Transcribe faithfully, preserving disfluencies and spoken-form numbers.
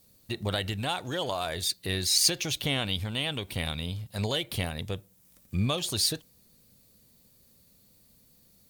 what I did not realize is Citrus County, Hernando County, and Lake County, but mostly Citrus